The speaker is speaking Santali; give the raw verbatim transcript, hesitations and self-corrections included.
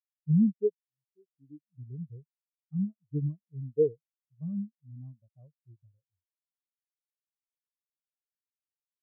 ᱩᱱᱤ ᱪᱮᱫ ᱵᱟᱨᱯᱮ ᱴᱤᱲᱤᱡ ᱵᱤᱞᱚᱢ ᱨᱮ ᱟᱢᱟᱜ ᱡᱚᱢᱟᱜ ᱮᱢ ᱫᱚ ᱵᱟᱝ ᱢᱟᱱᱟᱣ ᱵᱟᱛᱟᱣ ᱦᱩᱭ ᱫᱟᱲᱮᱭᱟᱜᱼᱟ᱾